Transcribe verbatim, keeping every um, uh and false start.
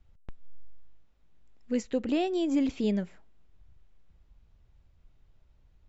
выступление дельфинов